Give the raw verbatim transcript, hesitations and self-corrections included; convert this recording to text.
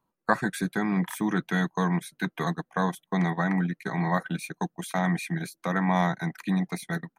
Kahjuks ei toimunud suure töökoormuse tõttu aga praostkonna vaimulikke omavahelisi kokkusaamisi, millest Taremaa end kinnitas väga